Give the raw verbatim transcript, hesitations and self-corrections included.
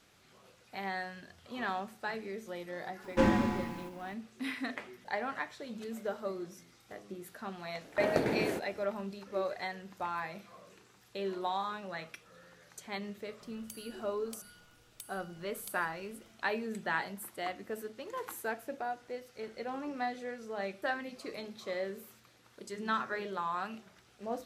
And, you know, five years later, I figured I would get a new one. I don't actually use the hose that these come with. What I do is I go to Home Depot and buy a long, like, ten fifteen feet hose of this size. I use that instead because the thing that sucks about this is it only measures like seventy-two inches, which is not very long. Most